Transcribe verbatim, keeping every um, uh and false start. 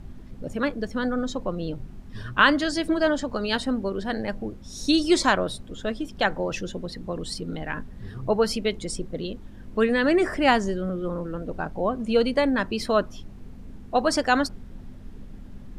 Το θέμα, το θέμα είναι το νοσοκομείο. Mm-hmm. Αν Τζοζεφ μου τα νοσοκομεία σου μπορούσαν να έχουν χίλιους αρρώστους, όχι διακόσιους όπως μπορούν σήμερα, mm-hmm. όπως είπε και εσύ πριν, μπορεί να μην χρειάζεται τον ουλόν το κακό, διότι ήταν να πεις ότι όπως έκαμε